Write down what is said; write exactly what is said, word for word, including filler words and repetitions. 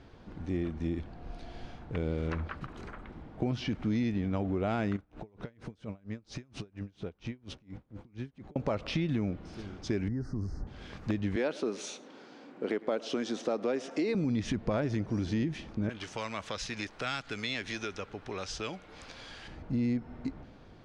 de, de é, constituir, inaugurar e colocar em funcionamento centros administrativos, que, inclusive que compartilham Sim. serviços de diversas repartições estaduais e municipais, inclusive, né, de forma a facilitar também a vida da população. E, e